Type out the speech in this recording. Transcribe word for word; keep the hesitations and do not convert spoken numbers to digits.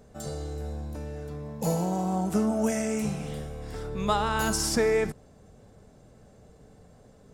All the way, my Savior.